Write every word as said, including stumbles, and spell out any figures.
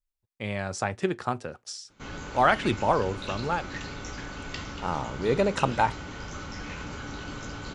and scientific contexts are actually borrowed from Latin. Ah, we're gonna come back